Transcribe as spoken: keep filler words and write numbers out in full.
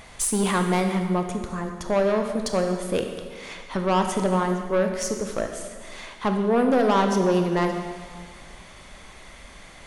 See how men have multiplied toil for toil's sake, have wrought to devise work superfluous, have worn their lives away in imagine